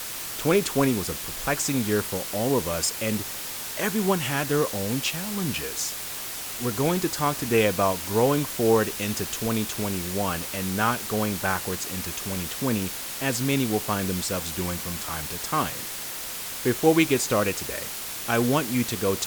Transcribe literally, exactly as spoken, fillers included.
twenty twenty was a perplexing year for all of us, and everyone had their own challenges. We're going to talk today about growing forward into twenty twenty-one and not going backwards into twenty twenty, as many will find themselves doing from time to time. Before we get started today, I want you to go to